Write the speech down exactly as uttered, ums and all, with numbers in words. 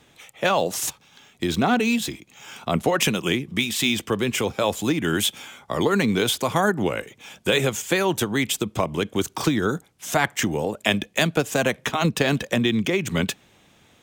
Health is not easy. Unfortunately, B C's provincial health leaders are learning this the hard way. They have failed to reach the public with clear, factual, and empathetic content and engagement